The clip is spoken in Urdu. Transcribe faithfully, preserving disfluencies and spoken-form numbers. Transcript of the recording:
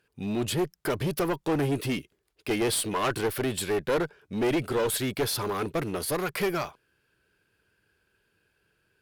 مجھے کبھی توقع نہیں تھی کہ یہ اسمارٹ ریفریجریٹر میری گروسری کے سامان پر نظر رکھے گا۔